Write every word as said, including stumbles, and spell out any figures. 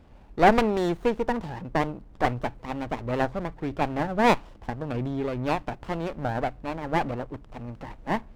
แล้วมันมีซีที่ต้องถามตอนก่อนจัดฟันนะจ๊ะเดี๋ยวเราค่อยมาคุยกันนะว่าถามตรงไหนดีอะไรเงี้ยแต่เท่านี้หมอแบบแนะนำว่าเดี๋ยวเราอุดฟันกันก่อนนะ